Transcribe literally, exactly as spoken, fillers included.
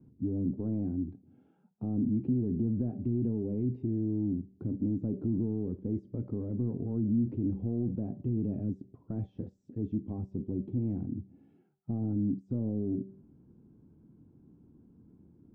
your own brand, um, you can either give that data away to companies like Google or Facebook or whatever, or you can hold that data as precious as you possibly can. Um, so